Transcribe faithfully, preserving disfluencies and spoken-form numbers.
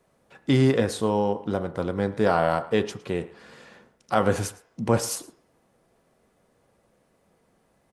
Y eso lamentablemente ha hecho que a veces, pues,